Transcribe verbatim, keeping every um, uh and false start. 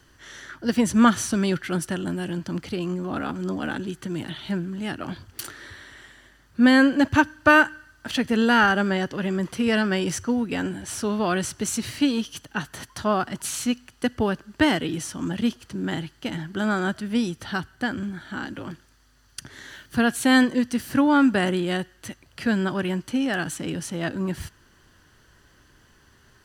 Och det finns massor med hjortronställen där runt omkring, varav några lite mer hemliga då. Men när pappa försökte lära mig att orientera mig i skogen så var det specifikt att ta ett sikte på ett berg som riktmärke, bland annat Vithatten här då. För att sen utifrån berget kunna orientera sig och säga ungefär